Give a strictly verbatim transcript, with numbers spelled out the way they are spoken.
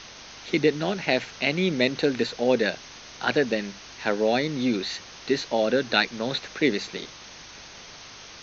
He did not have any mental disorder other than heroin use disorder diagnosed previously.